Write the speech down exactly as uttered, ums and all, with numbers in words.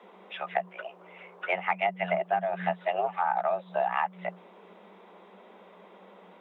شوف قد ايه دي الحاجات اللي يقدروا يخزنوها رز عدس